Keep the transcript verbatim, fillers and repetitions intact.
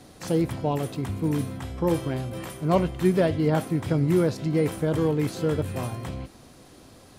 safe quality food program. In order to do that, you have to become U S D A federally certified.